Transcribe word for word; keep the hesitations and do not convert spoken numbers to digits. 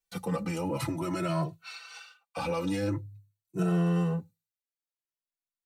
jako nabijou a fungujeme dál. A hlavně uh,